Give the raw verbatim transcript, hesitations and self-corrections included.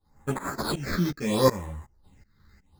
있으니까